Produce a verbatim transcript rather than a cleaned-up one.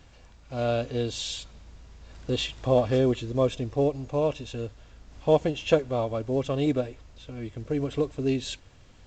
uh, is this part here, which is the most important part. It's a half inch check valve I bought on eBay, so you can pretty much look for these